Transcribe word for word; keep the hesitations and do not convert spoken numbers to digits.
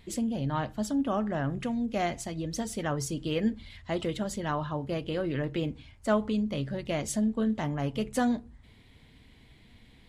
星期內發生咗兩宗嘅實驗室洩漏事件，喺最初洩漏後嘅幾個月裏邊，周邊地區嘅新冠病例激增。